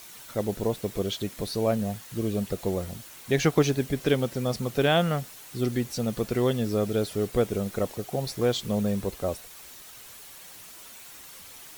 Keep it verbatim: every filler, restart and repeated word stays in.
або просто перешліть посилання друзям та колегам. Якщо хочете підтримати нас матеріально, зробіть це на Patreon за адресою patreon крапка com слеш ноунеймподкаст.